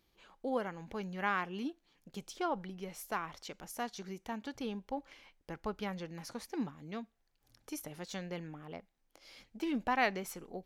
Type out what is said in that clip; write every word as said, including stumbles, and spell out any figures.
ora non puoi ignorarli, che ti obblighi a starci, a passarci così tanto tempo per poi piangere nascosto in bagno, ti stai facendo del male. Devi imparare ad essere o